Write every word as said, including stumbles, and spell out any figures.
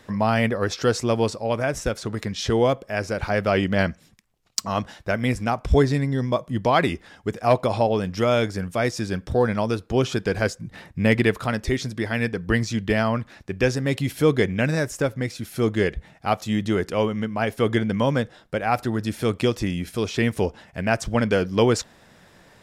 mind, our stress levels, all that stuff, so we can show up as that high value man. Um, that means not poisoning your your body with alcohol and drugs and vices and porn and all this bullshit that has negative connotations behind it, that brings you down, that doesn't make you feel good. None of that stuff makes you feel good after you do it. Oh, it might feel good in the moment, but afterwards you feel guilty, you feel shameful. And that's one of the lowest